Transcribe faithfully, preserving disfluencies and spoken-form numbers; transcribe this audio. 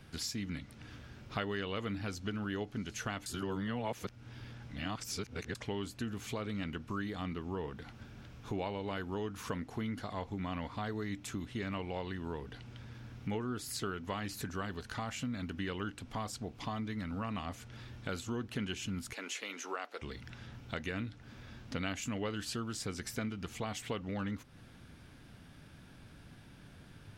this evening. Highway eleven has been reopened to traffic during off. That get closed due to flooding and debris on the road. Hualalai Road from Queen Ka'ahumanu Highway to Hienolali Road. Motorists are advised to drive with caution and to be alert to possible ponding and runoff as road conditions can change rapidly. Again, the National Weather Service has extended the flash flood warning